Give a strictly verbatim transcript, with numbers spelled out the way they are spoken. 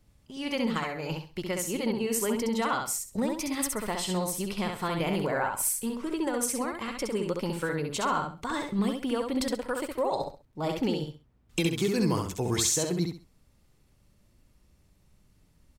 You didn't hire me because you didn't use LinkedIn Jobs. LinkedIn has professionals you can't find anywhere else, including those who aren't actively looking for a new job, but might be open to the perfect role, like me. In a given month, over seventy...